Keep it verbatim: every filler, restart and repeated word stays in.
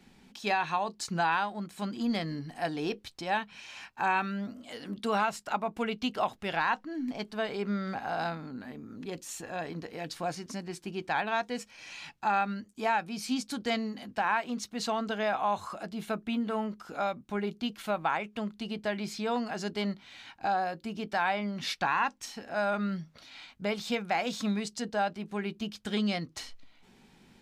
ja hautnah und von innen erlebt. Ja. Ähm, du hast aber Politik auch beraten, etwa eben äh, jetzt äh, in der, als Vorsitzende des Digitalrates. Ähm, ja, wie siehst du denn da insbesondere auch die Verbindung äh, Politik, Verwaltung, Digitalisierung, also den äh, digitalen Staat? Ähm, welche Weichen müsste da die Politik dringend